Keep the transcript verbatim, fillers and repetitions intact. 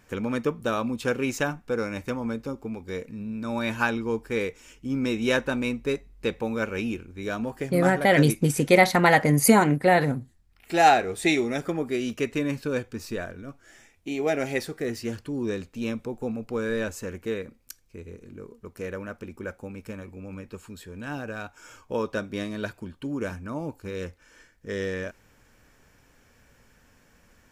En el momento daba mucha risa, pero en este momento como que no es algo que inmediatamente te ponga a reír. Digamos que es Que más va, la claro, ni, cali- ni siquiera llama la atención, claro. Claro, sí, uno es como que, ¿y qué tiene esto de especial, no? Y bueno, es eso que decías tú del tiempo, cómo puede hacer que, que lo, lo que era una película cómica en algún momento funcionara, o también en las culturas, ¿no? Que eh,